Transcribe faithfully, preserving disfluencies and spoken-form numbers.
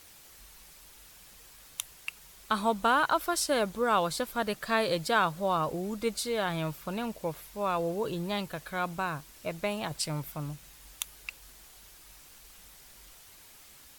Ahoba afahyɛ bra a wɔhyɛ fa de kae agya ahɔ a owu de gye ahemfo ne nkurɔfo a wɔwɔ enyan kakraba a ɛbɛn akyemfo no.